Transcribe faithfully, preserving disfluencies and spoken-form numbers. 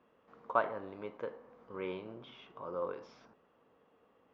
quite a limited range, although it's